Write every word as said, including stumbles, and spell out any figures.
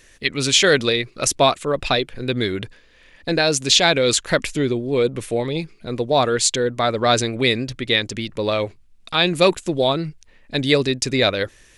It was assuredly a spot for a pipe and a mood, and as the shadows crept through the wood before me, and the water stirred by the rising wind began to beat below, I invoked the one and yielded to the other.